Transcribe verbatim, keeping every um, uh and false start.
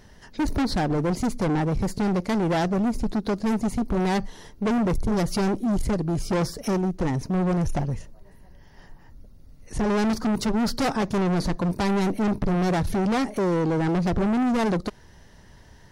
responsable del Sistema de Gestión de Calidad del Instituto Transdisciplinar de Investigación y Servicios Elitrans. Muy buenas tardes. Saludamos con mucho gusto a quienes nos acompañan en primera fila. Eh, le damos la bienvenida al doctor